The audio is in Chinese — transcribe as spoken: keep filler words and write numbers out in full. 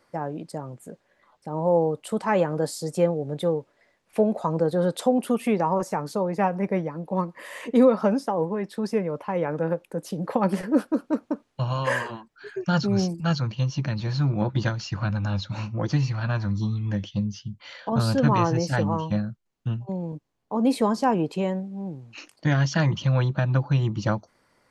下雨这样子。然后出太阳的时间我们就疯狂的就是冲出去，然后享受一下那个阳光，因为很少会出现有太阳的的情况。哦，那种嗯，那种天气感觉是我比较喜欢的那种，我就喜欢那种阴阴的天气，哦，呃，是吗？特别是下你喜欢？雨天。嗯，嗯，哦，你喜欢下雨天？嗯，对啊，下雨天我一般都会比较